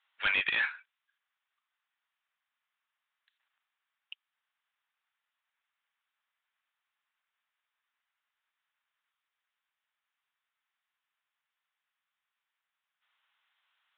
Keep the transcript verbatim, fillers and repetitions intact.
Buena idea.